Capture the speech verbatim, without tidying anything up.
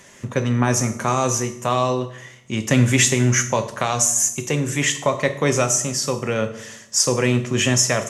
um bocadinho mais em casa e tal, e tenho visto aí uns podcasts e tenho visto qualquer coisa assim sobre, sobre a inteligência